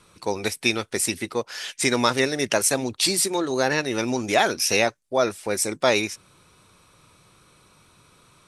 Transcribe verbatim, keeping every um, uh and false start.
con un destino específico, sino más bien limitarse a muchísimos lugares a nivel mundial, sea cual fuese el país.